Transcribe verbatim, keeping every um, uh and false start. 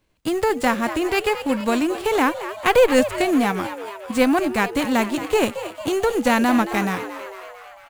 ᱤᱧ ᱫᱚ ᱡᱟᱦᱟᱸᱛᱤᱱ ᱨᱮᱜᱮ ᱯᱷᱩᱴᱵᱚᱞᱤᱧ ᱠᱷᱮᱞᱟ ᱟᱹᱰᱤ ᱨᱟᱹᱥᱠᱟᱹᱧ ᱧᱟᱢᱟ, ᱡᱮᱢᱚᱱ ᱜᱟᱛᱮᱜ ᱞᱟᱹᱜᱤᱫ ᱜᱮ ᱤᱧ ᱫᱚᱧ ᱡᱟᱱᱟᱢ ᱟᱠᱟᱱᱟ ᱾